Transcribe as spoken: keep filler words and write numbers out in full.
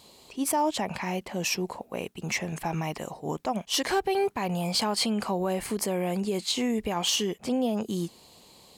提早展开特殊口味冰券贩卖的活动。史克冰百年校庆口味负责人叶之瑜表示，今年以